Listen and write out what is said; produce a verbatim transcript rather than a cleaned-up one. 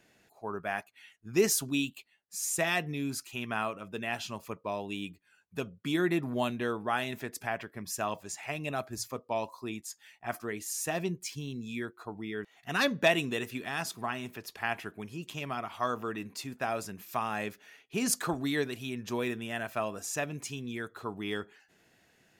quarterback. This week, sad news came out of the National Football League. The bearded wonder, Ryan Fitzpatrick himself, is hanging up his football cleats after a seventeen-year career. And I'm betting that if you ask Ryan Fitzpatrick when he came out of Harvard in two thousand five, his career that he enjoyed in the N F L, the seventeen-year career,